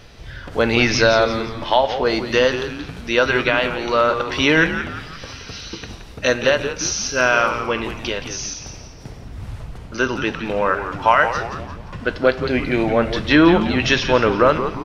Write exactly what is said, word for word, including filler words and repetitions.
When he's um, halfway dead, the other guy will uh, appear, and that's uh, when it gets a little bit more hard. But what do you want to do? You just want to run.